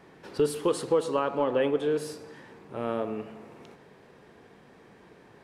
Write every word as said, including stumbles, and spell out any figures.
So this supports a lot more languages. Um,